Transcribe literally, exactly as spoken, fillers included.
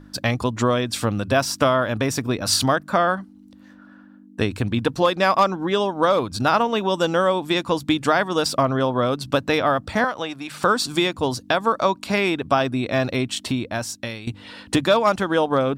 ankle droids from the Death Star, and basically a smart car. They can be deployed now on real roads. Not only will the Neuro vehicles be driverless on real roads, but they are apparently the first vehicles ever okayed by the N H T S A to go onto real roads